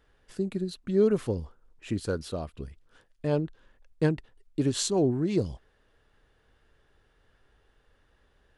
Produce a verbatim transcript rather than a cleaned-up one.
"I think it is beautiful," she said softly, "and, and it is so real."